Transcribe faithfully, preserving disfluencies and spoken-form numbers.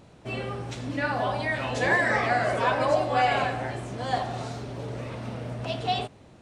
No, oh, you're a nerd. No way. Hey, Casey.